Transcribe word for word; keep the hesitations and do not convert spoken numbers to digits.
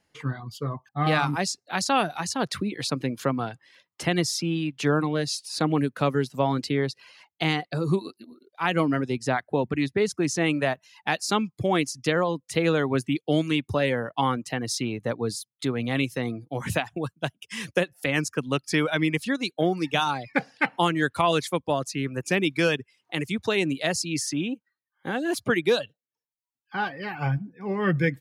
round. So um, yeah, I, I saw I saw a tweet or something from a Tennessee journalist, someone who covers the Volunteers, and who I don't remember the exact quote, but he was basically saying that at some points Darrell Taylor was the only player on Tennessee that was doing anything or that like that fans could look to. I mean, if you're the only guy on your college football team that's any good, and if you play in the S E C, uh, that's pretty good. Uh, yeah, or a Big